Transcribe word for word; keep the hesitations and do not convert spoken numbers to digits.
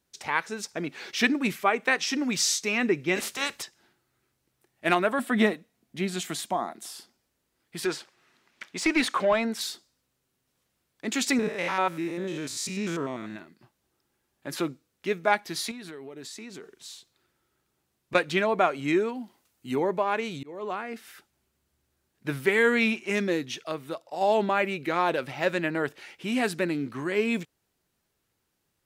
taxes? I mean, shouldn't we fight that? Shouldn't we stand against it? And I'll never forget Jesus' response. He says, you see these coins? Interesting that they have the image of Caesar on them. And so give back to Caesar what is Caesar's. But do you know about you, your body, your life? The very image of the Almighty God of heaven and earth, he has been engraved